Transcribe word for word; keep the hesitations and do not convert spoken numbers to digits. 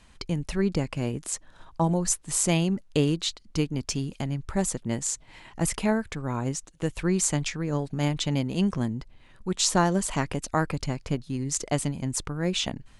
in three decades almost the same aged dignity and impressiveness as characterized the three-century-old mansion in England which Silas Hackett's architect had used as an inspiration.